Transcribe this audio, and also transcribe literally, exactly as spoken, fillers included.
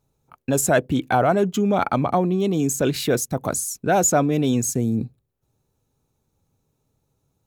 Na safe a ranar Juma'a a ma'aunin yanayin Celsius takwas za a samu yanayin sanyi.